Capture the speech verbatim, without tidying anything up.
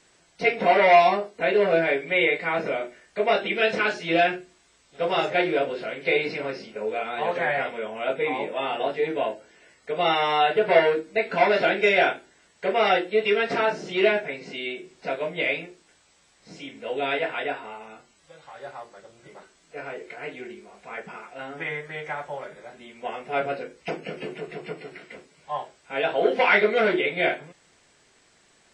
清楚咯，睇到佢係咩嘢卡上，咁啊點樣測試咧？咁啊梗要有部相機先可以試到㗎，有相機冇用啦 ，baby， 哇攞住呢部，咁啊一部 Nikon 嘅相機啊，咁啊要點樣測試咧？平時就咁影，試唔到㗎，一下一下。一下一下唔係咁點啊？一下梗係要連環快拍啦。咩咩加科嚟嘅咧？連環快拍就速速速速速速速速。哦。係啊，好快咁樣去影嘅。